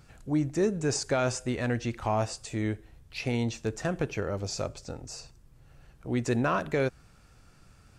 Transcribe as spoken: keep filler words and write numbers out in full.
We did discuss the energy cost to change the temperature of a substance. We did not go